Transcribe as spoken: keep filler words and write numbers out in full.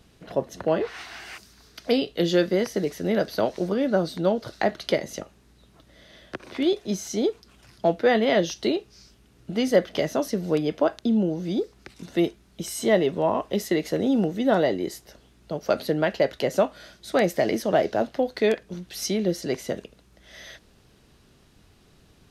trois petits points. Et je vais sélectionner l'option « Ouvrir dans une autre application ». Puis ici, on peut aller ajouter des applications. Si vous ne voyez pas iMovie, vous pouvez ici aller voir et sélectionner iMovie dans la liste. Donc, il faut absolument que l'application soit installée sur l'iPad pour que vous puissiez le sélectionner.